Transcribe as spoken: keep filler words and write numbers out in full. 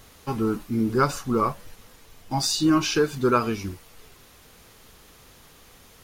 de Nga Foula, ancien chef de la région.